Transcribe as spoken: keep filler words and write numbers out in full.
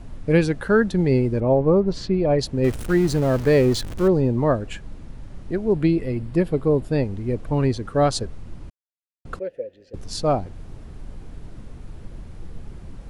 It has occurred to me that although the sea ice may freeze in our bays early in March, it will be a difficult thing to get ponies across it. Cliff edges at the side.